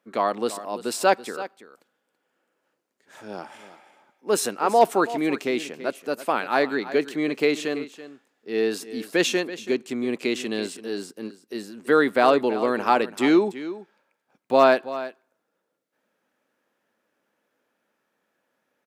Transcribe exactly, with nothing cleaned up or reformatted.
regardless of the sector. Listen, I'm all for communication. That's that's fine. I agree. Good communication is efficient. Good communication is is is very valuable to learn how to do. But